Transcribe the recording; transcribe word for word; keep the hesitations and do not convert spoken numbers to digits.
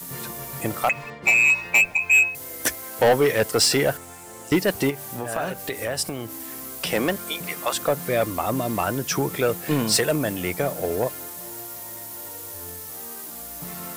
en ret, hvor vi adresserer lidt af det, hvorfor ja. det er sådan, kan man egentlig også godt være meget, meget, meget naturglad, mm. selvom man ligger over